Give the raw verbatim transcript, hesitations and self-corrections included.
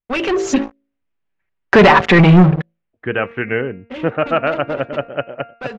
We can s- Good afternoon. Good afternoon. But